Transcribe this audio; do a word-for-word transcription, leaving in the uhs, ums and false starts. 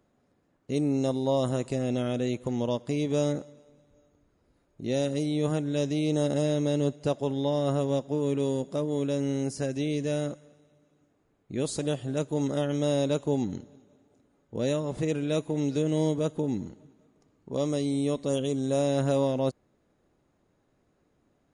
إن الله كان عليكم رقيبا يا أيها الذين آمنوا اتقوا الله وقولوا قولا سديدا يصلح لكم أعمالكم ويغفر لكم ذنوبكم ومن يطع الله ورسوله